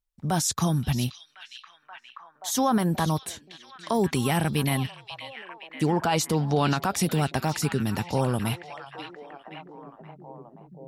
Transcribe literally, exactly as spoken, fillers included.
Bass Company. Suomentanut Outi Järvinen. Julkaistu vuonna kaksituhattakaksikymmentäkolme.